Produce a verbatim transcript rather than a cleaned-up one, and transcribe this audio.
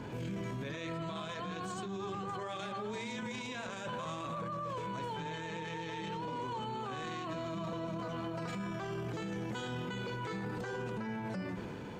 Make my bed soon, for I'm weary at heart. I fain would lay down.